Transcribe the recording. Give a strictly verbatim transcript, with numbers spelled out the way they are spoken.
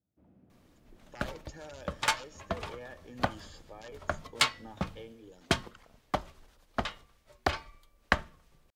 Weiter reiste er in die Schweiz und nach England.